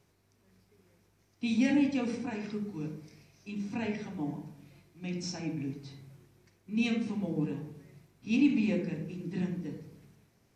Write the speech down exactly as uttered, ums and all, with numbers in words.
Die Here het jou vrygekoop en vrygemaak met sy bloed. Neem vanmôre hierdie beker en drink dit